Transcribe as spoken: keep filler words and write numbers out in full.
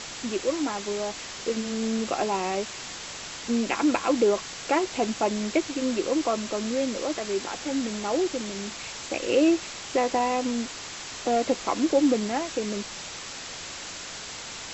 dưỡng mà vừa um, gọi là đảm bảo được các thành phần chất dinh dưỡng còn còn nguyên nữa. Tại vì bản thân mình nấu thì mình sẽ ra ra uh, thực phẩm của mình á thì mình